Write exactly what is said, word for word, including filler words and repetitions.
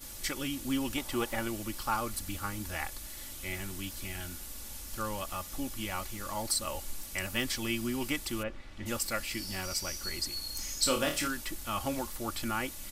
Fortunately, we will get to it, and there will be clouds behind that. And we can throw a, a poopy out here also. And eventually, we will get to it, and he'll start shooting at us like crazy. So that's your t uh, homework for tonight.